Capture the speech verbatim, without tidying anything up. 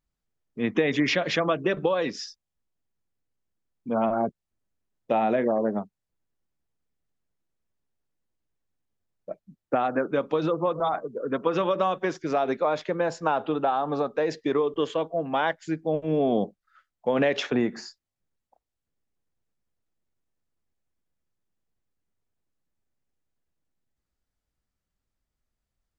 Entende? Cha- Chama The Boys. Ah, tá, legal, legal. Tá, de- depois eu vou dar, depois eu vou dar uma pesquisada, que eu acho que a minha assinatura da Amazon até expirou, eu tô só com o Max e com o, com o Netflix.